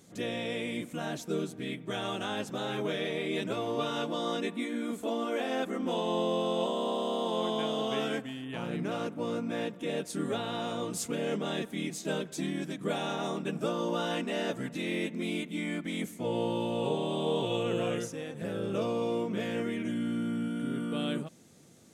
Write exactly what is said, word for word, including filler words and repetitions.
Day flashed those big brown eyes my way, and oh, I wanted you forevermore. Now, baby, I'm not one that gets around, swear my feet stuck to the ground, and though I never did meet you before, I said hello, Mary Lou. Goodbye.